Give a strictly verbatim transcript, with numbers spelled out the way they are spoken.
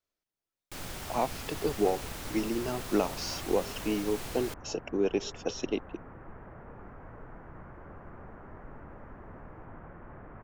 After the war, Vilina Vlas was reopened as a tourist facility.